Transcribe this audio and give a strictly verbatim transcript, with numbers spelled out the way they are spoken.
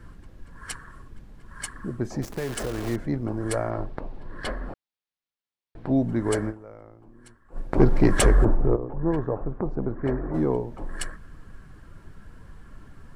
La persistenza dei miei film nel pubblico e nella... Perché c'è questo? Non lo so, forse perché io